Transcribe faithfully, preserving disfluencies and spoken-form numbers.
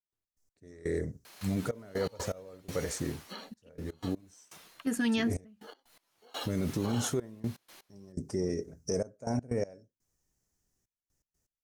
que nunca me había pasado algo parecido. O sea, yo tuve un, ¿Qué soñaste? eh, bueno, tuve un sueño en el que era tan real